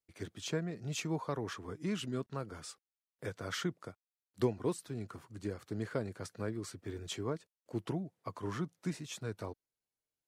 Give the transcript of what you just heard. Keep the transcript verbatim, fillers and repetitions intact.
и кирпичами ничего хорошего и жмет на газ. Это ошибка. Дом родственников, где автомеханик остановился переночевать, к утру окружит тысячная толпа.